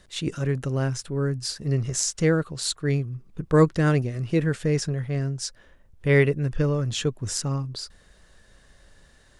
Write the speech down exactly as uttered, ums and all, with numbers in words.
She uttered the last words in an hysterical scream, but broke down again, hid her face in her hands, buried it in the pillow, and shook with sobs.